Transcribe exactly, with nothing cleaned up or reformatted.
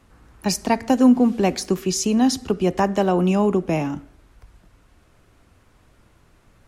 Es tracta d'un complex d'oficines propietat de la Unió Europea.